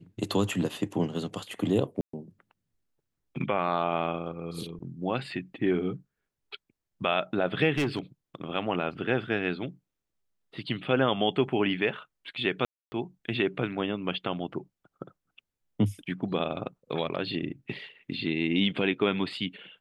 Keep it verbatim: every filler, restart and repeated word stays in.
Et toi, tu l'as fait pour une raison particulière ou... Bah, euh, moi, c'était euh, bah la vraie raison, vraiment la vraie vraie raison, c'est qu'il me fallait un manteau pour l'hiver, parce que j'avais pas de manteau et j'avais pas de moyen de m'acheter un manteau. Du coup, bah voilà, j'ai, j'ai, il me fallait quand même aussi.